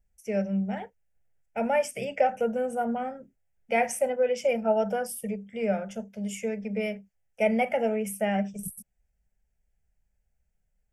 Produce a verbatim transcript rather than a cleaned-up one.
istiyordum ben. Ama işte ilk atladığın zaman gerçi seni böyle şey havada sürüklüyor. Çok da düşüyor gibi. Yani ne kadar o hisse,